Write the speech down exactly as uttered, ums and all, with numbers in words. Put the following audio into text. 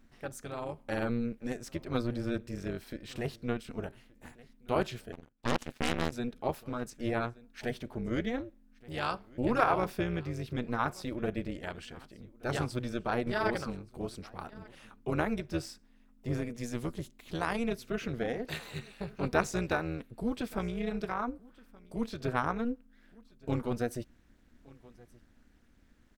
Ganz genau. Ähm, ne, es gibt immer so diese, diese f- schlechten deutschen oder deutsche Filme. Deutsche Filme sind oftmals eher schlechte Komödien. Ja. Oder genau. aber Filme, die sich mit Nazi oder D D R beschäftigen. Das ja. sind so diese beiden ja, großen, genau. großen Sparten. Und dann gibt es diese, diese wirklich kleine Zwischenwelt. Und das sind dann gute Familiendramen, gute Dramen und grundsätzlich